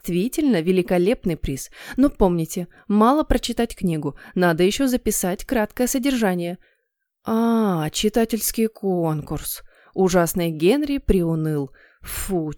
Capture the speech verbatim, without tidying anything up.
Действительно великолепный приз. Но помните, мало прочитать книгу, надо еще записать краткое содержание. А, читательский конкурс. Ужасный Генри приуныл. Фу,